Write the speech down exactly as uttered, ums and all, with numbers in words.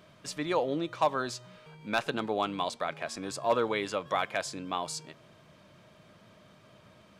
This video only covers method number one, mouse broadcasting. There's other ways of broadcasting mouse